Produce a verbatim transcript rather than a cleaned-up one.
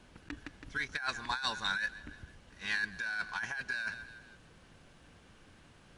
three thousand miles on it, and uh, I had to